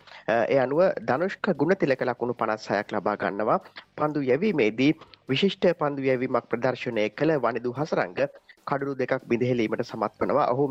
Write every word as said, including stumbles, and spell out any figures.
ඒ අනුව ධනුෂ්ක ගුණතිලක ලකුණු පනස් හයක් ලබා ගන්නවා. පන්දු යැවීමේදී විශිෂ්ට පන්දු යැවීමක් ප්‍රදර්ශනය කළ වනිදු හසරංග කඩුළු දෙකක් බිඳ හෙලීමට සමත් වෙනවා. ඔහු